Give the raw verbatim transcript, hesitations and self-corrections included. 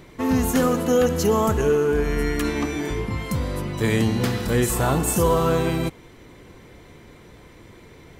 gieo tơ cho đời tình thầy sáng soi.